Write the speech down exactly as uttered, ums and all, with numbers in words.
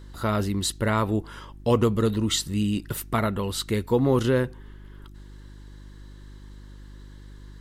Nacházím zprávu o dobrodružství v Paradolské komoře,